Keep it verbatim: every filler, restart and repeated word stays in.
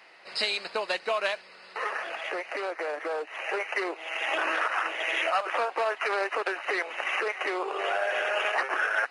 Team thought they'd got it. Thank you again, guys. Thank you. I'm so proud to race for this team. Thank you.